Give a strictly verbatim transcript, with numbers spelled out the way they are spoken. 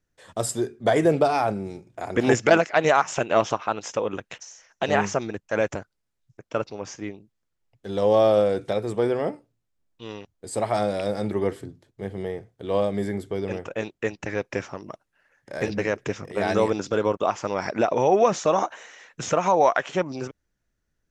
اصل بعيدا بقى عن عن بالنسبه حته. لك انهي احسن؟ اه صح، انا نسيت اقول لك انهي مم. احسن من الثلاثه، الثلاث ممثلين. اللي هو الثلاثه سبايدر مان. امم الصراحه اندرو جارفيلد مية في المية، اللي هو اميزنج سبايدر مان. انت انت انت كده بتفهم بقى، انت كده بتفهم، لان ده هو يعني بالنسبه لي برضو احسن واحد. لا هو الصراحه، الصراحه هو اكيد كان بالنسبه